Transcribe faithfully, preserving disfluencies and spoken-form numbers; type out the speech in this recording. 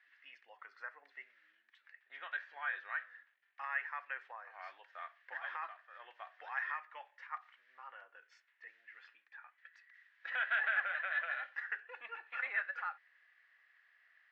these blockers because everyone's being mean to me. You got no flyers, right? I have no flyers. Oh, I love that. But I, I love have, that. For, I love that. For but I have got tapped mana that's dangerously tapped. Yeah, the top.